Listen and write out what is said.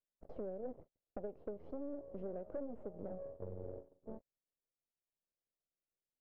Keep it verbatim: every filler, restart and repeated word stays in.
Actuelle. Avec ce film, je la connaissais bien.